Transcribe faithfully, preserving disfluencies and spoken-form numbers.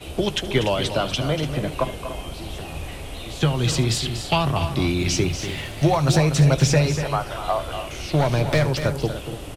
putkiloista, kun se menit sinne kakkaan. Se oli siis paratiisi. Vuonna seitsemänkymmentäseitsemän Suomeen perustettu